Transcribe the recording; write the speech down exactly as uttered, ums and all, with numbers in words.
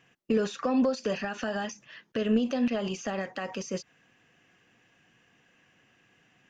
Los combos de ráfagas permiten realizar ataques especiales.